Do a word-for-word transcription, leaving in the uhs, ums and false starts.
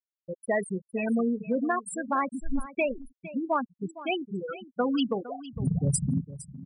It says his family would not survive the state. He wants to stay here the legal way.